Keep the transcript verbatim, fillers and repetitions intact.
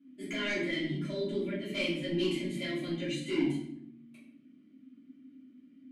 his garden, he called over the fence and made himself understood.